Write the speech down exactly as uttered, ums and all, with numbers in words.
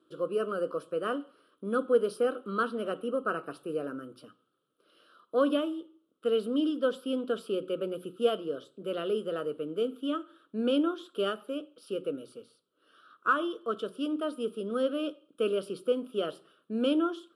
El gobierno de Cospedal no puede ser más negativo para Castilla-La Mancha. Hoy hay tres mil doscientos siete beneficiarios de la ley de la dependencia, menos que hace siete meses. Hay ochocientas diecinueve teleasistencias menos